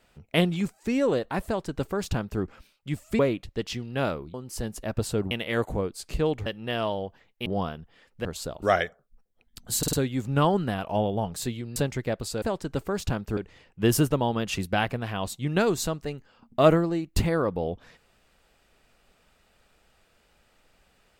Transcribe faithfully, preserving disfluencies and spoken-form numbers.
And you feel it. I felt it the first time through. You feel weight that you know, since episode, in air quotes, killed her, that Nell won herself. Right. So, so you've known that all along. So you centric episode felt it the first time through. This is the moment she's back in the house. You know something utterly terrible